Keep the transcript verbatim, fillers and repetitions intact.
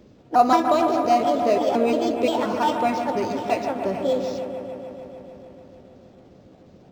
But my point is that is that already big and high price of the effects of the haze.